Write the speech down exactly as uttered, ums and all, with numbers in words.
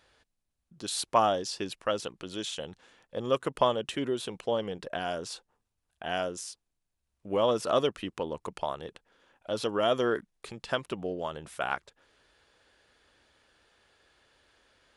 despise his present position and look upon a tutor's employment as, as well as other people look upon it, as a rather contemptible one, in fact.